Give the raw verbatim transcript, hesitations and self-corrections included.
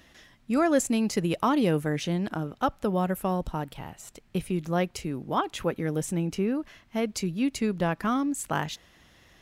You're listening to the audio version of Up the Waterfall podcast. If you'd like to watch what you're listening to, head to youtube dot com slash